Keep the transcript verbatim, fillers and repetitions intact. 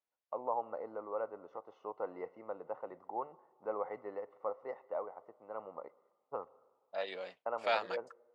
اللهم الا الولد اللي شاط الشوطه اليتيمه اللي دخلت جون، ده الوحيد اللي فرحت قوي، حسيت ان انا مميز. ايوه ايوه انا فاهمك.